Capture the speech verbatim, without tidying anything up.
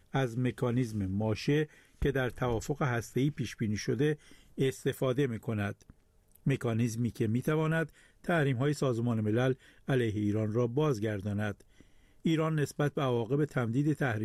از مکانیزم ماشه که در توافق هسته‌ای پیش بینی شده استفاده می‌کند. مکانیزمی که می‌تواند تحریم‌های سازمان ملل علیه ایران را بازگرداند. ایران نسبت به عواقب تمدید تحریم